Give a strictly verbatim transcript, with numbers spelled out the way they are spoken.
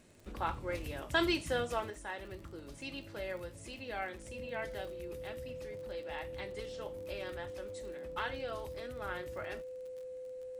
Clock radio. Some details on this item include C D player with C D R and C D R W, M P three playback, and digital A M F M tuner. Audio inline for M P three